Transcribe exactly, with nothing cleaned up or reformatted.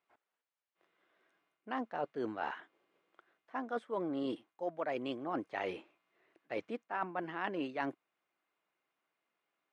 นางกล่าวเติมว่าทางกระทรวงนี้ก็บ่ได้นิ่งนอนใจได้ติดตามปัญหานี้อย่าง